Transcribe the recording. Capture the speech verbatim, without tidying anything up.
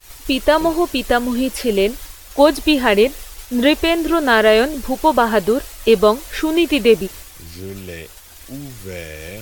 পিতামহ পিতামহী ছিলেন কোচবিহারের নৃপেন্দ্র নারায়ণ ভূপ বাহাদুর এবং সুনীতি দেবী।